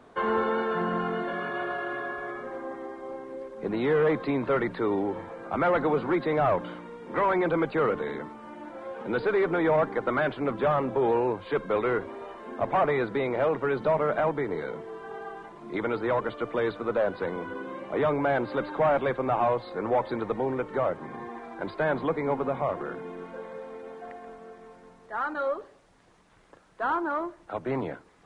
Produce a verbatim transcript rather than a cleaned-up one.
In the year eighteen thirty-two, America was reaching out, growing into maturity. In the city of New York, at the mansion of John Boole, shipbuilder, a party is being held for his daughter, Albina. Even as the orchestra plays for the dancing, a young man slips quietly from the house and walks into the moonlit garden and stands looking over the harbor. Donald? Donald? Albina,